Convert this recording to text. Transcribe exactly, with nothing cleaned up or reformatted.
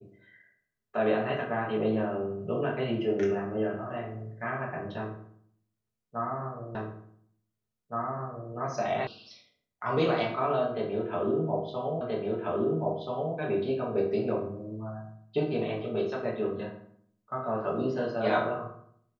Tại vì anh thấy thật ra thì bây giờ đúng là cái thị trường việc làm bây giờ nó đang khá là cạnh tranh. Nó nó nó sẽ, không biết là em có lên tìm hiểu thử một số tìm hiểu thử một số cái vị trí công việc tuyển dụng ờ, trước khi mà em chuẩn bị sắp ra trường chưa, có coi thử sơ sơ đâu Dạ, đó không?